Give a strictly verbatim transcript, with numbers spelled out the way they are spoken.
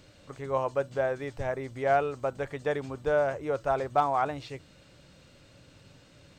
turkiga oo badbaadiyay tahriibiyaal badda ka jari muddo iyo Taliban oo calan sheeg